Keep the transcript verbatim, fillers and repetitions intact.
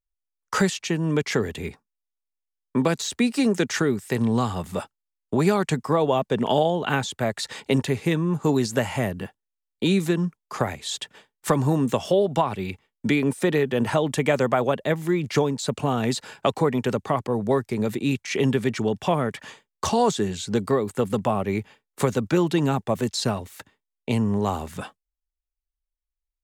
Christian maturity. But speaking the truth in love, we are to grow up in all aspects into Him who is the head, even Christ, from whom the whole body, being fitted and held together by what every joint supplies, according to the proper working of each individual part, causes the growth of the body for the building up of itself in love.